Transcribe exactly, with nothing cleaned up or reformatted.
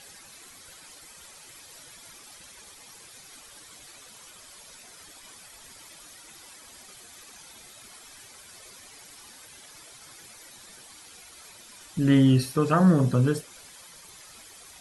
Listo, Samu. Entonces,